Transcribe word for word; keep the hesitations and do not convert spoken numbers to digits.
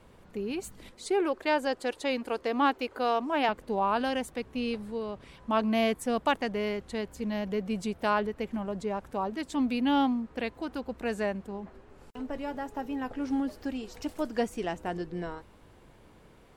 și lucrează cercei într-o tematică mai actuală, respectiv magneți, partea de ce ține de digital, de tehnologie actuală. Deci îmbinăm trecutul cu prezentul. În perioada asta vin la Cluj mulți turiști. Ce pot găsi la standul dumneavoastră?